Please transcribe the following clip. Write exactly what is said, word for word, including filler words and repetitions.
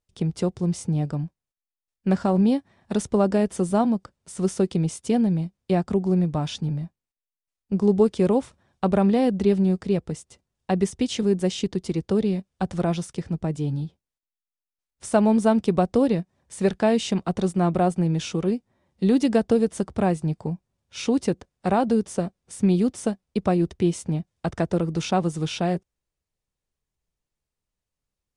таким теплым снегом. На холме располагается замок с высокими стенами и округлыми башнями. Глубокий ров обрамляет древнюю крепость, обеспечивает защиту территории от вражеских нападений. В самом замке Баторе, сверкающем от разнообразной мишуры, люди готовятся к празднику, шутят, радуются, смеются и поют песни, от которых душа возвышает